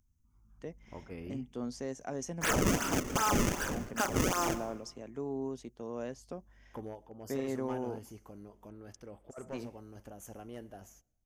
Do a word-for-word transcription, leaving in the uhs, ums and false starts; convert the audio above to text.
Ok. Entonces, a veces no me gusta la velocidad de luz y todo esto, Como, como seres humanos pero decís, con, nu- con nuestros cuerpos o sí, con nuestras herramientas.